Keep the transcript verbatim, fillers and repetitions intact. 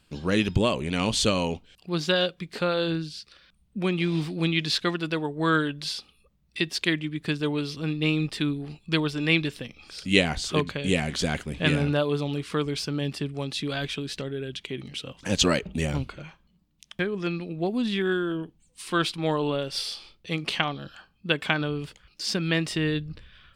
ready to blow, you know? So was that because when you when you discovered that there were words, it scared you because there was a name to there was a name to things? Yes. Okay. It, yeah, exactly. And yeah. then that was only further cemented once you actually started educating yourself. That's right. Yeah. Okay. Okay, well then what was your first more or less encounter that kind of cemented